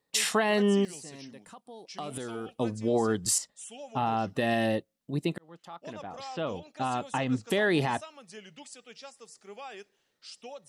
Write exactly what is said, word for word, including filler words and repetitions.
trends and a couple other awards uh, that we think are worth talking about. So uh, I'm very happy.